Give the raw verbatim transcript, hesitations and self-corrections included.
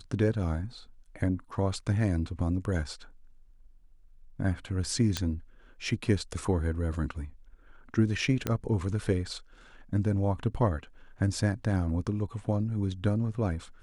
the dead eyes and crossed the hands upon the breast. After a season, she kissed the forehead reverently, drew the sheet up over the face, and then walked apart and sat down with the look of one who is done with life